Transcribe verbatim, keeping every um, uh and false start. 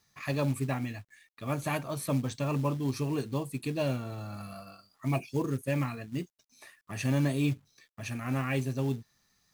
حاجة مفيدة أعملها. كمان ساعات أصلًا باشتغل برضه شغل إضافي كده، عمل حُر فاهم، على النت، عشان أنا إيه، عشان أنا عايز أزوّد